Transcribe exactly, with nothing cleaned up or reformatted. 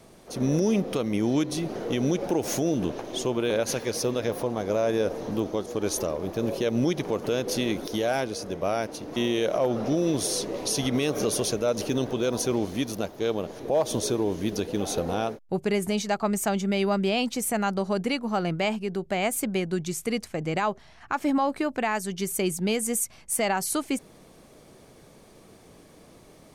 Muito a miúde e muito profundo sobre essa questão da reforma agrária do Código Florestal. Eu entendo que é muito importante que haja esse debate e alguns segmentos da sociedade que não puderam ser ouvidos na Câmara possam ser ouvidos aqui no Senado. O presidente da Comissão de Meio Ambiente, senador Rodrigo Hollenberg, do P S B do Distrito Federal, afirmou que o prazo de seis meses será suficiente